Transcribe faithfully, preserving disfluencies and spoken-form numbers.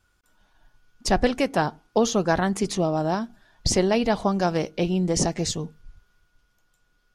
Txapelketa oso garrantzitsua bada, zelaira joan gabe egin dezakezu.